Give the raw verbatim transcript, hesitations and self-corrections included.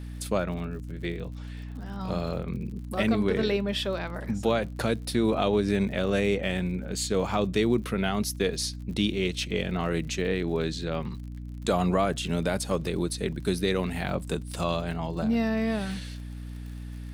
That's why I don't want to reveal. Wow. Um, Welcome anyway, to the lamest show ever. So. But cut to, I was in L A, and so how they would pronounce this, D H A N R A J, was um, Don Raj. You know, that's how they would say it because they don't have the th and all that. Yeah, yeah.